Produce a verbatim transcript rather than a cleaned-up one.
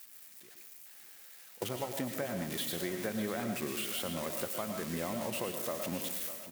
Osavaltion pääministeri Daniel Andrews sanoi, että pandemia on osoittautunut